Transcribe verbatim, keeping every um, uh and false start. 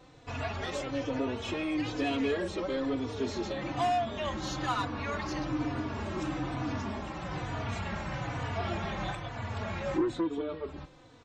Let's make a little change down there, so bear with us just a second. Oh, no, stop. Yours is... We're switching up.